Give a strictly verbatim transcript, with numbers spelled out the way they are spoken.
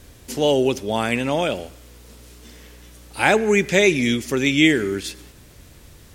flow with wine and oil. I will repay you for the years